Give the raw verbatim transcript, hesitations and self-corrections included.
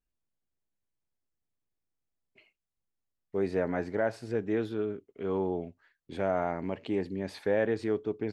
Pois é, mas graças a Deus eu, eu já marquei as minhas férias e eu estou